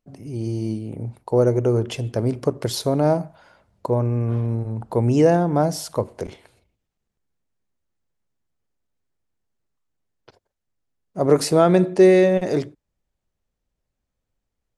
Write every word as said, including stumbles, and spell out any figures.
y cobra creo que ochenta mil por persona con comida más cóctel. Aproximadamente el